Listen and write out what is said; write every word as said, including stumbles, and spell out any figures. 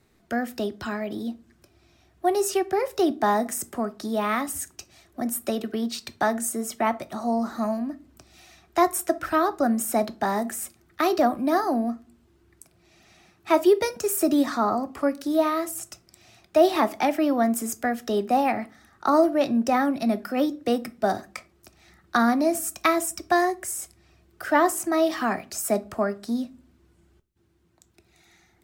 Birthday party. "When is your birthday, Bugs?" Porky asked, once they'd reached Bugs's rabbit hole home. "That's the problem," said Bugs. "I don't know." "Have you been to City Hall?" Porky asked. "They have everyone's birthday there, all written down in a great big book." "Honest?" asked Bugs. "Cross my heart," said Porky.